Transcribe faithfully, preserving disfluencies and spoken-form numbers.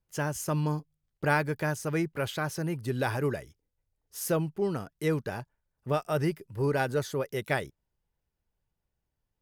पचाससम्म प्रागका सबै प्रशासनिक जिल्लाहरूलाई सम्पूर्ण एउटा वा अधिक भूराजस्व एकाइ।